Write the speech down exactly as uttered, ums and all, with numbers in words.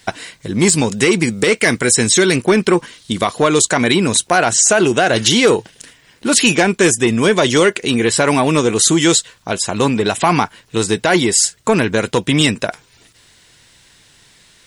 El mismo David Beckham presenció el encuentro y bajó a los camerinos para saludar a Gio. Los Gigantes de Nueva York ingresaron a uno de los suyos al Salón de la Fama. Los detalles con Alberto Pimienta.